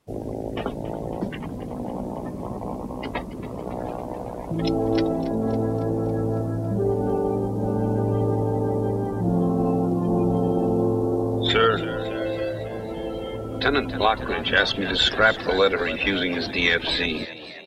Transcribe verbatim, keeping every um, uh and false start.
Sir, Lieutenant Lockridge asked me to scrap the letter refusing his D F C.